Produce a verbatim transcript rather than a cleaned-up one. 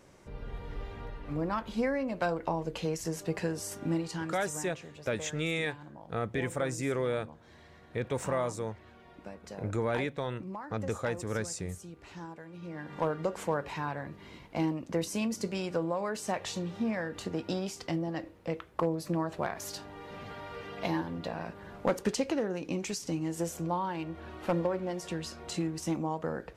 Касси, точнее, перефразируя эту фразу, говорит он: отдыхайте в России. What's particularly interesting is this line from Lloydminster to Saint Walburg.